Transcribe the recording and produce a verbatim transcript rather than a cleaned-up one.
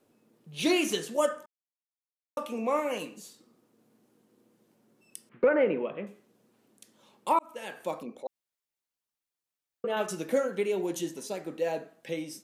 Jesus, what fucking minds? But anyway, off that fucking part. Now to the current video, which is the Psycho Dad Pays